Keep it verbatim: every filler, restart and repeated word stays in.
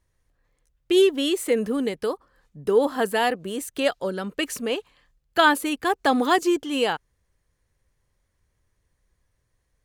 پی وی سندھو نے تو دو ہزار بیس کے اولمپکس میں کانسے کا تمغہ جیت لیا۔